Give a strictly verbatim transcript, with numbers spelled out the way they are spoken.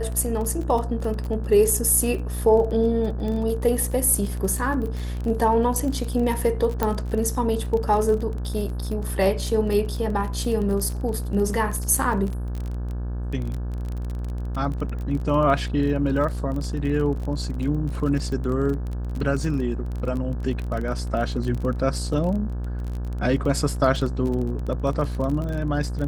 tipo assim, não se importam tanto com o preço se for um, um item específico, sabe? Então não senti que me afetou tanto, principalmente por causa do que, que o frete eu meio que abatia os meus custos, meus gastos, sabe? Sim. Ah, então eu acho que a melhor forma seria eu conseguir um fornecedor brasileiro, para não ter que pagar as taxas de importação. Aí com essas taxas do, da plataforma é mais tranquilo.